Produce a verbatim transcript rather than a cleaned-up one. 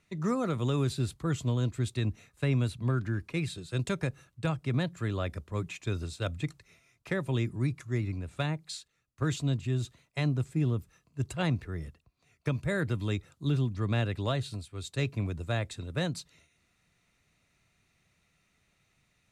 It grew out of Lewis's personal interest in famous murder cases and took a documentary-like approach to the subject, carefully recreating the facts, personages, and the feel of the time period. Comparatively little dramatic license was taken with the facts and events,